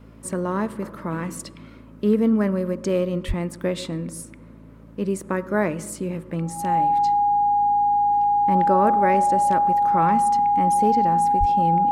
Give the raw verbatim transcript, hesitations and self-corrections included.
alive with Christ, even when we were dead in transgressions. It is by grace you have been saved. And God raised us up with Christ and seated us with him